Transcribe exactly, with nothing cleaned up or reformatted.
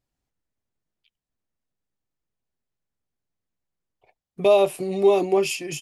Bah, f- moi, moi, je,